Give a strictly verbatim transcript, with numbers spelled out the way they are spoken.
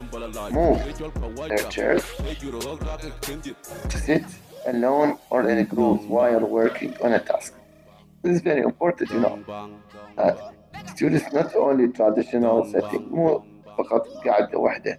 Move their chairs. To sit alone or in groups while working on a task. This is very important, you know. That students not only traditional setting, مو فقط قاعدة واحدة.